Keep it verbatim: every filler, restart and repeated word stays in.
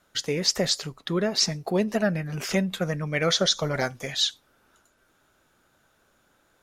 de esta estructura se encuentran en el centro de numerosos colorantes.